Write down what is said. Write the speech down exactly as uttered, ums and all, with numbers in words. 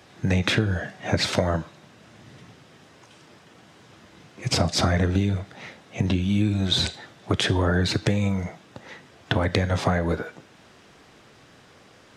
Nature has form. It's outside of you, and you use what you are as a being to identify with it.